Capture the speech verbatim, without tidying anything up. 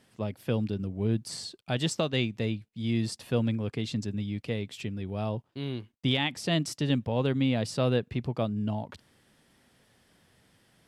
like filmed in the woods. I just thought they they used filming locations in the U K extremely well. Mm. The accents didn't bother me. I saw that people got knocked